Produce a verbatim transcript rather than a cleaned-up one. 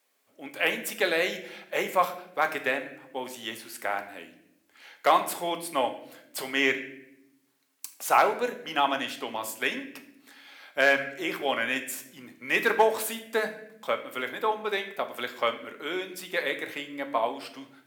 Und einzig allein einfach wegen dem, weil sie Jesus gerne haben. Ganz kurz noch zu mir selber. Mein Name ist Thomas Link. Ähm, ich wohne jetzt in Niederbochsitten. Könnte man vielleicht nicht unbedingt, aber vielleicht könnte man Oensingen, Egerkingen, Baustu,